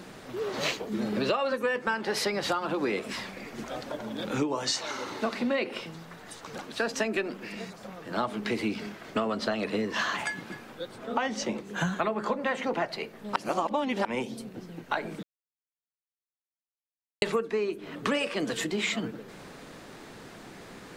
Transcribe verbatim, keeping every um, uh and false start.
He was always a great man to sing a song at a week. Who was? Lucky Mick. I was just thinking, an awful pity no one sang at his. I'll sing. Huh? I know we couldn't ask you, Patsy. me. I... It would be breaking the tradition.